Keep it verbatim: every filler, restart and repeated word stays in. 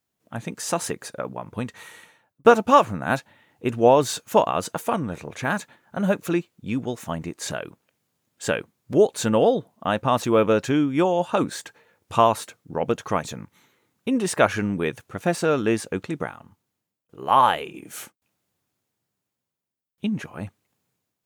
I think Sussex at one point. But apart from that, it was, for us, a fun little chat, and hopefully you will find it so. So, warts and all, I pass you over to your host, past Robert Crichton, in discussion with Professor Liz Oakley-Brown. Live. Enjoy.